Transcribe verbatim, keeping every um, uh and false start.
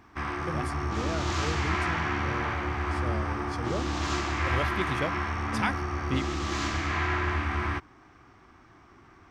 Det var også lære at prøve hele tiden. Så, så jo. Det var også virkelig sjovt. Tak. Vi